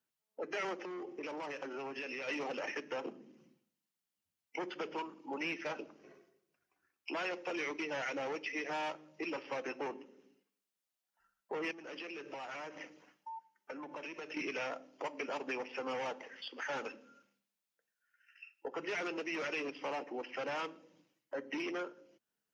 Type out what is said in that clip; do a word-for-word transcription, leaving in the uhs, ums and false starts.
الدعوة إلى الله عز وجل يا أيها الأحبة رتبة منيفة لا يطلع بها على وجهها إلا الصادقون، وهي من أجل الطاعات المقربة إلى رب الأرض والسماوات سبحانه. وقد جعل النبي عليه الصلاة والسلام الدين